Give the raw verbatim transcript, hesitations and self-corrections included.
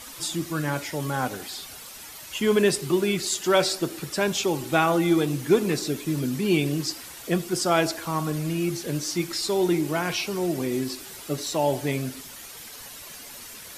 supernatural matters. Humanist beliefs stress the potential value and goodness of human beings, emphasize common needs, and seek solely rational ways of solving